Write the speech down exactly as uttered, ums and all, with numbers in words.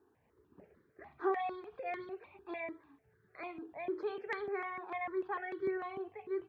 Hi, Sammy, and, and, and change my hair, and every time I do anything, it's